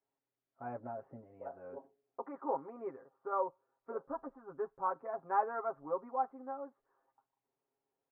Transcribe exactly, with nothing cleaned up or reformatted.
I have not seen any of those. Okay, cool. Me neither. So, for the purposes of this podcast, neither of us will be watching those.